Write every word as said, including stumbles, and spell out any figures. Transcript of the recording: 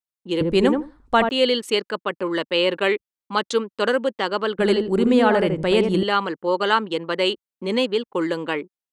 இருப்பினும், பட்டியலில் சேர்க்கப்பட்டுள்ள பெயர்கள் மற்றும் தொடர்புத் தகவல்களில் உரிமையாளரின் பெயர் இல்லாமல் போகலாம் என்பதை நினைவில் கொள்ளுங்கள்.